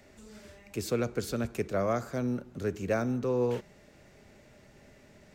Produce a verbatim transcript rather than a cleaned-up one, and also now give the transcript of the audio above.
que son las personas que trabajan retirando